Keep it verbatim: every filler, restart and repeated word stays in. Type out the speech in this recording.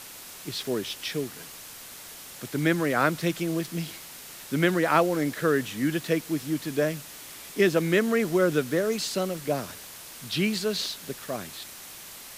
is for his children. But the memory I'm taking with me, the memory I want to encourage you to take with you today, is a memory where the very Son of God, Jesus the Christ,